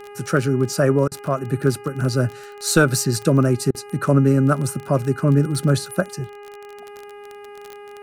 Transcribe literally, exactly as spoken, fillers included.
The Treasury would say, well, it's partly because Britain has a services-dominated economy, and that was the part of the economy that was most affected.